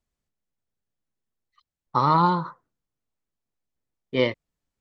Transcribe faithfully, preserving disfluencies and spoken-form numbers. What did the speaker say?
아, 예.